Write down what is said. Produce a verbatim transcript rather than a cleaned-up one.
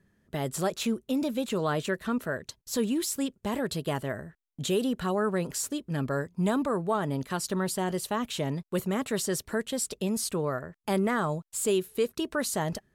Beds let you individualize your comfort, so you sleep better together. J D Power ranks Sleep Number number one in customer satisfaction with mattresses purchased in-store. And now, save fifty percent